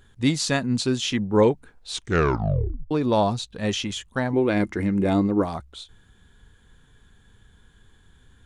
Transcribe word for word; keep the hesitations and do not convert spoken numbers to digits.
These sentences she broke, scarcely lost as she scrambled after him down the rocks.